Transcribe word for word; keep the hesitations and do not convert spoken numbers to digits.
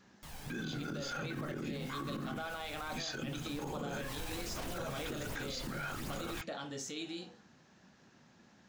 இந்த திரைப்படத்திலே நீங்கள் கதாநாயகனாக நடிக்க இருப்பதாக நீங்களே சமூக வலைதளத்திலே பதிவிட்ட அந்த செய்தி